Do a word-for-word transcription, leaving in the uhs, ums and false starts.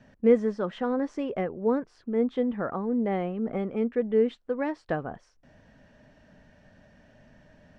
Missus O'Shaughnessy at once mentioned her own name and introduced the rest of us.